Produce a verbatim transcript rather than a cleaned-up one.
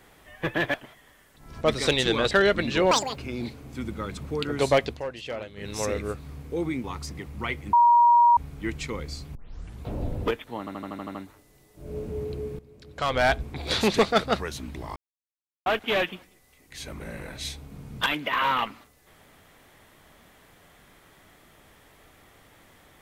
About to send you the mess. Hurry up and join. Came through the guard's quarters. Go back to party shot, I mean, whatever. Or we can lock and get right in. Your choice. Which one? Combat. Let's take the prison block. Okay, okay. Kick some ass. I'm down.